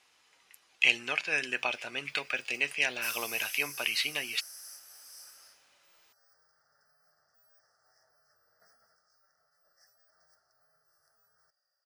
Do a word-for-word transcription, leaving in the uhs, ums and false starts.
El norte del departamento pertenece a la aglomeración parisina y está